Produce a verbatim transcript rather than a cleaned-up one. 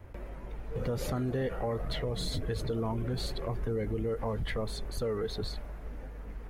The Sunday Orthros is the longest of the regular Orthros services.